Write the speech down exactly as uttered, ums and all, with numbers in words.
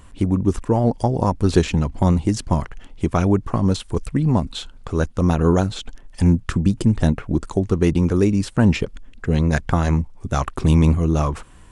He would withdraw all opposition upon his part if I would promise for three months to let the matter rest, and to be content with cultivating the lady's friendship during that time without claiming her love.